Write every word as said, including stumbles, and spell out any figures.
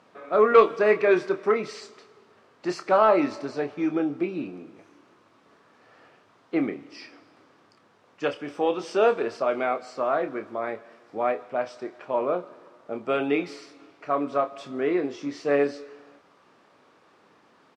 Oh, look, there goes the priest, disguised as a human being. Image. Just before the service, I'm outside with my white plastic collar, and Bernice comes up to me and she says,